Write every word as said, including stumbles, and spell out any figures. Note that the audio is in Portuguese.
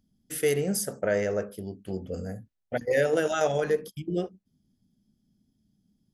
diferença para ela aquilo tudo, né? Para ela, ela olha aquilo.